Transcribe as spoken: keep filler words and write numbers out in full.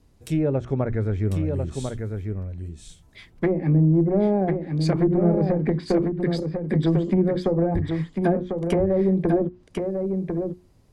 Qui a les comarques de Girona, Qui a les comarques de Girona, Lluís? Bé, en el llibre s'ha fet una recerca exhaustiva sobre què deien entre